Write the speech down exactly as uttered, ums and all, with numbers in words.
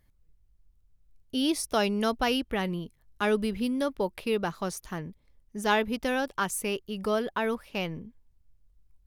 ই স্তন্যপায়ী প্ৰাণী আৰু বিভিন্ন পক্ষীৰ বাসস্থান, যাৰ ভিতৰত আছে ঈগল আৰু শেন।